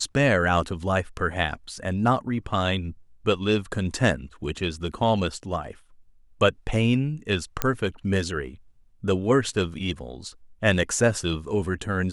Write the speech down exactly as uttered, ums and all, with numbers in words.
spare out of life perhaps, and not repine, but live content, which is the calmest life. But pain is perfect misery, the worst of evils, and excessive overturns